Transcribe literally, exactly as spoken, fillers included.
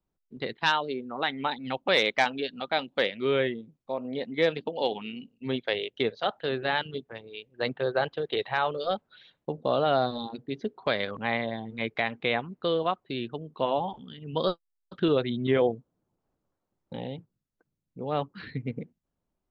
Thể thao thì nó lành mạnh, nó khỏe, càng nghiện nó càng khỏe người, còn nghiện game thì không ổn. Mình phải kiểm soát thời gian, mình phải dành thời gian chơi thể thao nữa, không có là cái sức khỏe của ngày ngày càng kém, cơ bắp thì không có, mỡ thừa thì nhiều đấy, đúng không?